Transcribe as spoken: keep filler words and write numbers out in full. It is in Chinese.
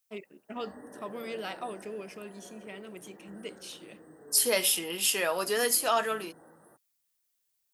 然后好不容易来澳洲，我说离新西兰那么近，肯定得去。确实是，我觉得去澳洲旅